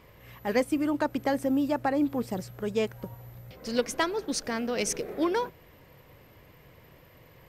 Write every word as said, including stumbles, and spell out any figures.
al recibir un capital semilla para impulsar su proyecto. Entonces lo que estamos buscando es que uno,